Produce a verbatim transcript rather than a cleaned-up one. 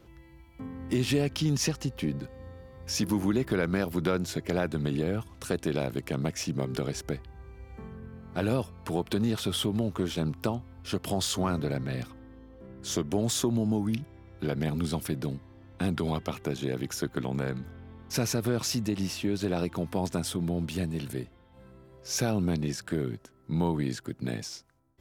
Et j'ai acquis une certitude. Si vous voulez que la mer vous donne ce qu'elle a de meilleur, traitez-la avec un maximum de respect. Alors, pour obtenir ce saumon que j'aime tant, je prends soin de la mer. Ce bon saumon Maui, la mer nous en fait don, un don à partager avec ceux que l'on aime. Sa saveur si délicieuse est la récompense d'un saumon bien élevé. Salmon is good, Maui is goodness.